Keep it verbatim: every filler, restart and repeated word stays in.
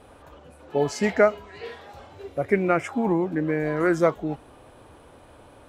wahusika, lakini nashukuru nimeweza